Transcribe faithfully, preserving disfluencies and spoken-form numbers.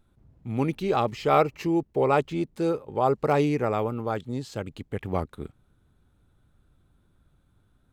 مُنکی آبشار چھُ پولاچی تہٕ والپرایی رلاون واجنہِ سڑکہِ پٮ۪ٹھ واقعہ۔